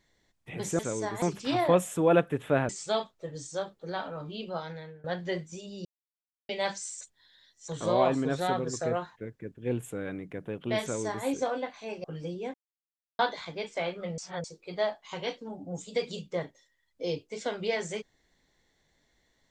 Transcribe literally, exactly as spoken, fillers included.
تحسها بس بس ما هتديها. بتتحفظش ولا بتتفهم. بالظبط بالظبط، لا رهيبة، أنا المادة دي نفس اه فظاع علم نفس فظاع برضو كانت بصراحة. كانت غلسة، يعني كانت غلسة بس أوي بس. عايزة أقول لك حاجة، كلية بعض حاجات في علم النفس كده حاجات م- مفيدة جدا، إيه، تفهم بيها ازاي